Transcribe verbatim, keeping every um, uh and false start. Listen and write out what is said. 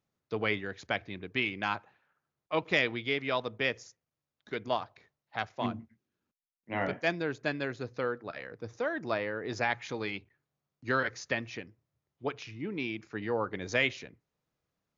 the way you're expecting him to be. Not, okay, we gave you all the bits. Good luck. Have fun. Mm-hmm. All right. But then there's then there's a third layer. The third layer is actually your extension, what you need for your organization.